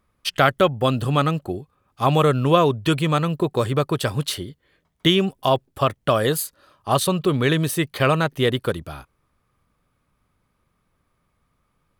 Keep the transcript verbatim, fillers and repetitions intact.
Startup ବନ୍ଧୁମାନଙ୍କୁ ଆମର ନୂଆ ଉଦ୍ୟୋଗୀମାନଙ୍କୁ କହିବାକୁ ଚାହୁଁଛି, ଟିମ୍ ଅପ୍ ଫର୍ ଟଏଜ୍, ଆସନ୍ତୁ ମିଳିମିଶି ଖେଳନା ତିଆରି କରିବା ।